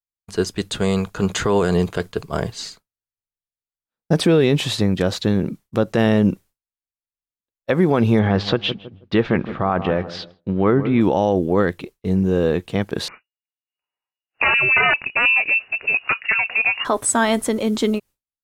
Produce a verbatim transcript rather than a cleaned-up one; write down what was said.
between control and infected mice. That's really interesting, Justin. But then everyone here has such different projects. Where do you all work in the campus? Health science and engineering.